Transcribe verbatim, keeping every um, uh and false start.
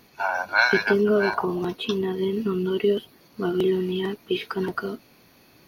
Etengabeko matxinaden ondorioz, Babilonia pixkanaka